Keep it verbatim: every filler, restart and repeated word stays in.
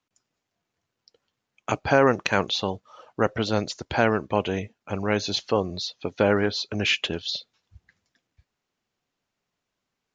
A Parent Council represents the parent body and raises funds for various initiatives.